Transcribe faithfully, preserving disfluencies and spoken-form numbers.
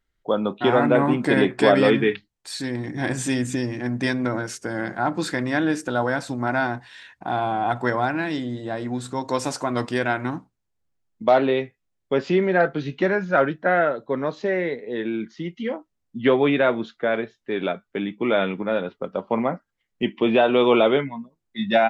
cuando quiero Ah, andar de no, qué, qué intelectualoide. bien. Sí, sí, sí, entiendo. Este, ah, pues genial, este, la voy a sumar a, a, a Cuevana y ahí busco cosas cuando quiera, ¿no? Vale, pues sí, mira, pues si quieres, ahorita conoce el sitio, yo voy a ir a buscar este, la película en alguna de las plataformas y pues ya luego la vemos, ¿no? Y ya